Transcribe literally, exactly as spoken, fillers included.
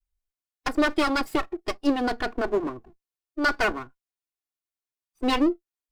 посмотрел на все это именно как на бумагу, на товар. Смирни